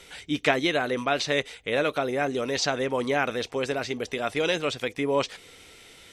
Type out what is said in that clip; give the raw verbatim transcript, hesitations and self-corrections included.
y cayera al embalse en la localidad leonesa de Boñar. Después de las investigaciones, los efectivos